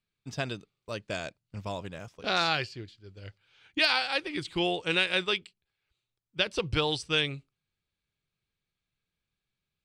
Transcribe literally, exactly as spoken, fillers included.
intended like that involving athletes. Ah, I see what you did there. Yeah, I, I think it's cool. And I, I like, that's a Bills thing.